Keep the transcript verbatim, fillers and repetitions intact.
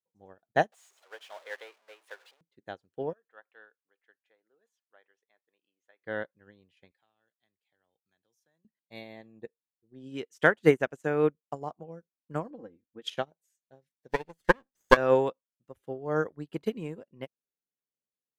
More Bets. Original air date May thirteenth, two thousand four. Director Richard J. Lewis. Writers Anthony E. Zeiker, Noreen Shankar, and Carol Mendelson. And we start today's episode a lot more normally with shots of the Vegas Strip. So before we continue, Nick